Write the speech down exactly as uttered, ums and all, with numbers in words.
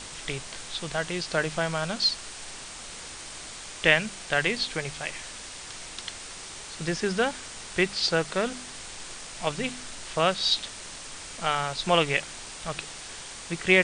fifteenth. So that is thirty-five minus ten, that is twenty-five. So this is the pitch circle of the first uh, smaller gear. Okay, we create